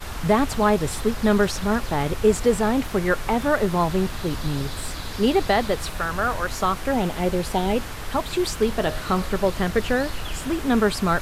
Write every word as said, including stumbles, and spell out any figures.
That's why the Sleep Number Smart Bed is designed for your ever-evolving sleep needs. Need a bed that's firmer or softer on either side? Helps you sleep at a comfortable temperature? Sleep Number Smart